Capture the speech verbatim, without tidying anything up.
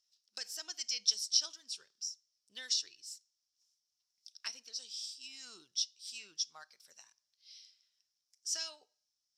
but some of it did just children's rooms, nurseries. I think there's a huge, huge market for that. So